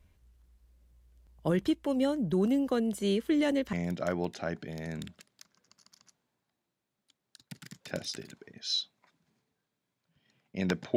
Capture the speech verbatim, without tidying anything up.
얼핏 보면 노는 건지 훈련을 받... And I will type in test database. And the